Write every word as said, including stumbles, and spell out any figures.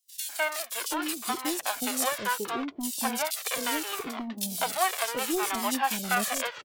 Die Ursprungsform des Alphabets und jetzt genannt, obwohl Englisch eine Muttersprache ist,